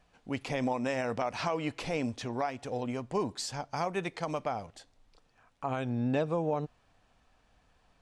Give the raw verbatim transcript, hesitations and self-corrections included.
we came on air about how you came to write all your books. How, how did it come about? I never want